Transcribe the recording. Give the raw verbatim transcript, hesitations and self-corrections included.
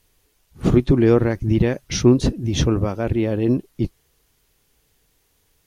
Fruitu lehorrak dira zuntz disolbagarriaren iturri nagusia.